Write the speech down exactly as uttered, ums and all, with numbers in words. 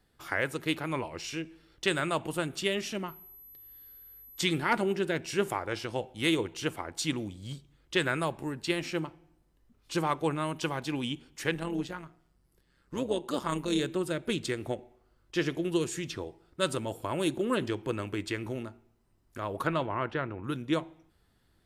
孩子可以看到老师，这难道不算监视吗？警察同志在执法的时候也有执法记录仪，这难道不是监视吗？执法过程当中，执法记录仪全程录像啊。如果各行各业都在被监控，这是工作需求，那怎么环卫工人就不能被监控呢？啊，我看到网上这样一种论调。